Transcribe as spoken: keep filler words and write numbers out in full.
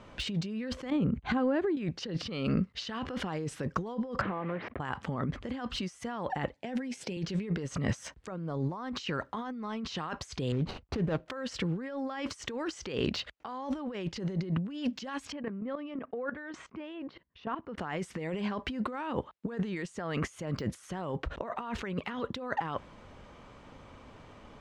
You do your thing, however you cha-ching. Shopify is the global commerce platform that helps you sell at every stage of your business. From the launch your online shop stage to the first real-life store stage, all the way to the did we just hit a million orders stage. Shopify's there to help you grow. Whether you're selling scented soap or offering outdoor out